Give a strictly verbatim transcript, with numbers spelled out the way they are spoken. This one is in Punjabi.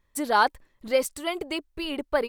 ਅੱਜ ਰਾਤ ਰੈਸਟੋਰੈਂਟ ਦੇ ਭੀੜ ਭਰੇ